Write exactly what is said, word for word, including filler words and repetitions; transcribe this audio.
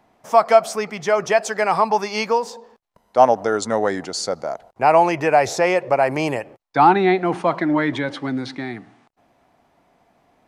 Fuck up, Sleepy Joe. Jets are going to humble the Eagles. Donald, there is no way you just said that. Not only did I say it, but I mean it. Donnie, ain't no fucking way Jets win this game.